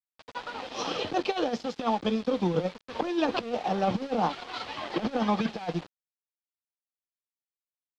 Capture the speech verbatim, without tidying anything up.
Perché adesso stiamo per introdurre quella che è la vera, la vera novità di